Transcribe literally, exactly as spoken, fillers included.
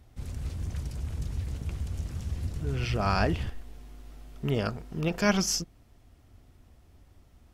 Жаль. Не, мне кажется...